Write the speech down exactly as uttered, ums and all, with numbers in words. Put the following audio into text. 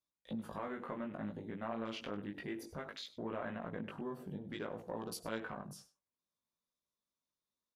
In Frage kommen ein regionaler Stabilitätspakt oder eine Agentur für den Wiederaufbau des Balkans.